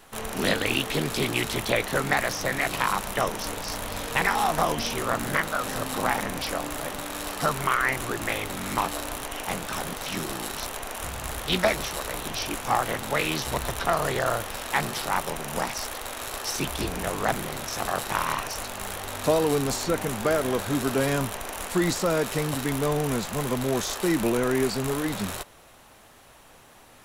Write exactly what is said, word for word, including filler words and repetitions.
Lily continued to take her medicine at half doses, and although she remembered her grandchildren, her mind remained muddled and confused. Eventually, she parted ways with the courier and traveled west, seeking the remnants of her past. Following the Second Battle of Hoover Dam, Freeside came to be known as one of the more stable areas in the region.